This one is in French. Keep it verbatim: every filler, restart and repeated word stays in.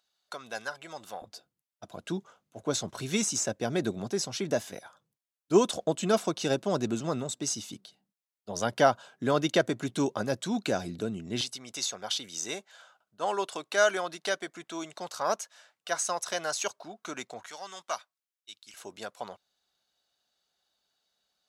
comme d'un argument de vente. Après tout, pourquoi s'en priver si ça permet d'augmenter son chiffre d'affaires? D'autres ont une offre qui répond à des besoins non spécifiques. Dans un cas, le handicap est plutôt un atout car il donne une légitimité sur le marché visé. Dans l'autre cas, le handicap est plutôt une contrainte car ça entraîne un surcoût que les concurrents n'ont pas et qu'il faut bien prendre en compte.